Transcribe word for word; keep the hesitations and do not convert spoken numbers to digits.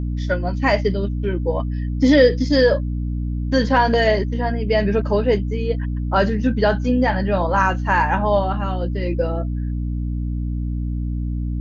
什么菜系都试过，就是就是四川对四川那边，比如说口水鸡，呃，就就比较经典的这种辣菜，然后还有这个